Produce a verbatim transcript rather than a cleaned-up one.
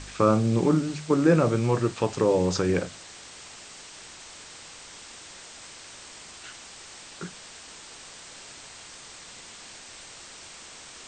فنقول كلنا بنمر بفترة سيئة.